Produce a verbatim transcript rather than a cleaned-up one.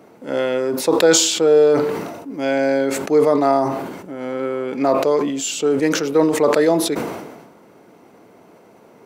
co też wpływa na, na to, iż większość dronów latających